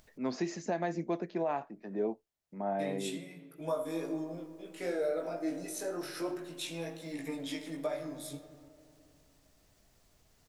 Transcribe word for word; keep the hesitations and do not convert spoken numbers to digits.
Não sei se sai mais em conta que lata, entendeu? Mas. Entendi. Uma vez, um, um que era uma delícia era o chopp que tinha que vendia aquele barrilzinho.